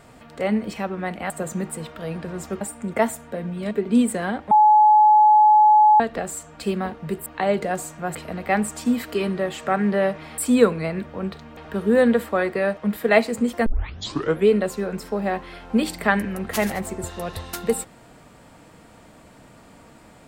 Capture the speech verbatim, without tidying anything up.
Denn ich habe mein erstes mit sich bringt. Das ist wirklich ein Gast bei mir, Belisa. Das Thema Witz, all das, was eine ganz tiefgehende, spannende Beziehungen und berührende Folge. Und vielleicht ist nicht ganz zu erwähnen, dass wir uns vorher nicht kannten und kein einziges Wort bis